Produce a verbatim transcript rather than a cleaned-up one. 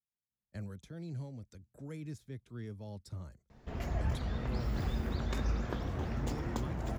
and returning home with the greatest victory of all time.